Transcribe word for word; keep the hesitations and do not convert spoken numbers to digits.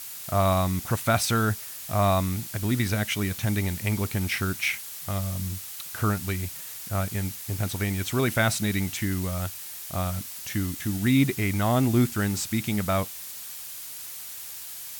um, professor. Um, I believe he's actually attending an Anglican church um, currently uh, in in Pennsylvania. It's really fascinating to uh, uh, to to read a non-Lutheran speaking about